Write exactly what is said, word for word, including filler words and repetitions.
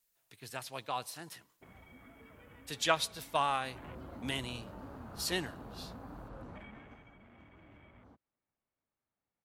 Because that's why God sent him. To justify many sinners.